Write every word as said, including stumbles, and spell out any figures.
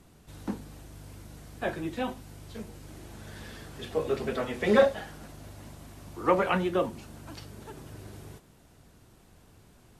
How can you tell? Simple. Just put a little bit on your finger, rub it on your gums.